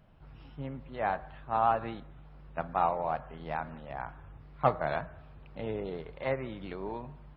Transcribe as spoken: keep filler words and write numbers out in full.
ရှင်းပြထားသည့်တဘာဝတရားများဟုတ်ကဲ့လားအေးအဲ့ဒီလို